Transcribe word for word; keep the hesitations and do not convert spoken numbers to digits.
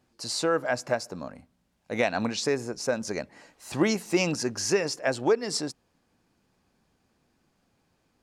to serve as testimony. Again, I'm going to say this sentence again. Three things exist as witnesses